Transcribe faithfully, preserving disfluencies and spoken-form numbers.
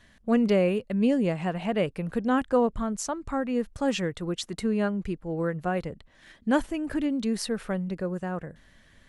One day, Emilia had a headache and could not go upon some party of pleasure to which the two young people were invited. Nothing could induce her friend to go without her.